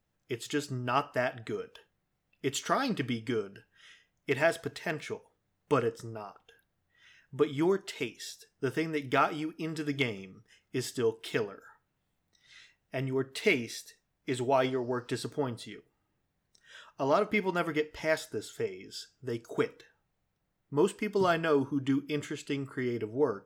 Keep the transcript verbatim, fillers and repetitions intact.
It's just not that good. It's trying to be good. It has potential, but it's not. But your taste, the thing that got you into the game, is still killer. And your taste is why your work disappoints you. A lot of people never get past this phase. They quit. Most people I know who do interesting creative work